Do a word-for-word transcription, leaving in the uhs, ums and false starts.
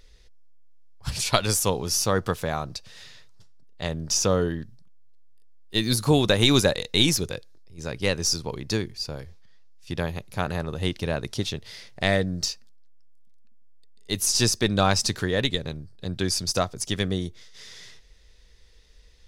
which I just thought was so profound. And so it was cool that he was at ease with it. He's like, yeah, this is what we do. So if you don't can't handle the heat, get out of the kitchen. And it's just been nice to create again and, and do some stuff. It's given me